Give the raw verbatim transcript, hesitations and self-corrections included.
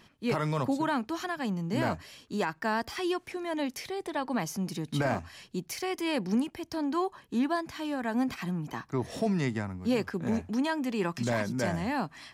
예, 다른 건 없어요. 그거랑 또 하나가 있는데요. 네. 이 아까 타이어 표면을 트레드라고 말씀드렸죠. 네. 이 트레드의 무늬 패턴도 일반 타이어랑은 다릅니다. 그 홈 얘기하는 거죠. 예, 그 네. 무, 문양들이 이렇게 쫙 네. 있잖아요. 네.